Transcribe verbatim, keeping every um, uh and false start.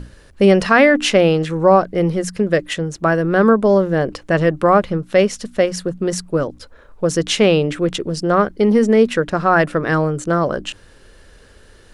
The entire change wrought in his convictions by the memorable event that had brought him face to face with Miss Gwilt was a change which it was not in his nature to hide from Alan's knowledge.